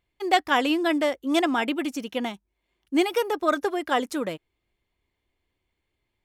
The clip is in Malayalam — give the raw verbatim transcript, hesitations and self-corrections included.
എന്താ കളിയും കണ്ട് ഇങ്ങനെ മടി പിടിച്ചിരിക്കണെ? നിനക്കെന്താ പുറത്ത് പോയി കളിച്ചൂടെ?